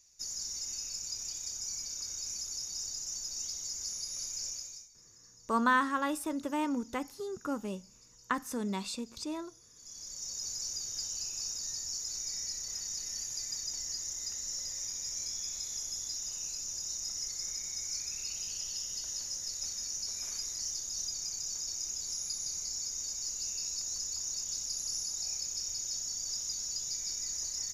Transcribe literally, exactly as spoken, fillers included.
Pomáhala jsem tvému tatínkovi. A co našetřil?